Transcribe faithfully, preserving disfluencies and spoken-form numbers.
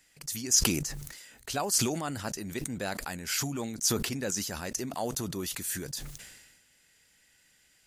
Wie es geht. Klaus Lohmann hat in Wittenberg eine Schulung zur Kindersicherheit im Auto durchgeführt.